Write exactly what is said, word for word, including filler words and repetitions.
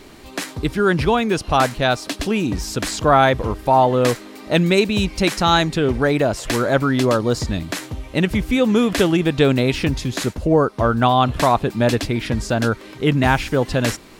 If you're enjoying this podcast, please subscribe or follow, and maybe take time to rate us wherever you are listening. And if you feel moved to leave a donation to support our nonprofit meditation center in Nashville, Tennessee,